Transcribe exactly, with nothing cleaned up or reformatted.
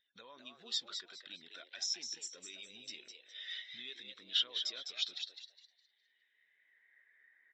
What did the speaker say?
давал не восемь, как это принято, а семь представлений в неделю. Но это не помешало театру что-то...